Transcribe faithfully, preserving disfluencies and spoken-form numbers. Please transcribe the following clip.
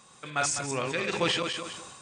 مسرورا خیلی خوش